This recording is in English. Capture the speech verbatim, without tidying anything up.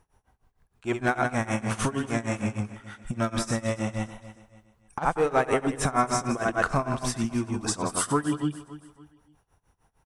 giving out game, free game, you know what I'm saying? I feel like every time somebody comes to you with some free,